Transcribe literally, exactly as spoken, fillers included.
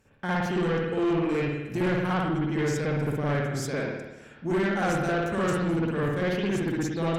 accurate only, they're happy with their seventy-five percent. Whereas that person who's a perfectionist, if it's not